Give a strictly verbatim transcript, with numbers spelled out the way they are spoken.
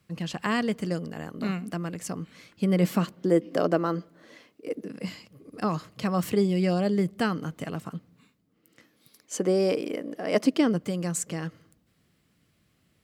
man kanske är lite lugnare ändå. Mm. Där man liksom hinner ifatt lite och där man ja, kan vara fri och göra lite annat i alla fall. Så det är, jag tycker ändå att det är en ganska